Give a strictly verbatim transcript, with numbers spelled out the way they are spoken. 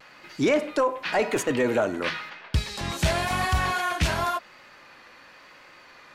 Y esto hay que celebrarlo.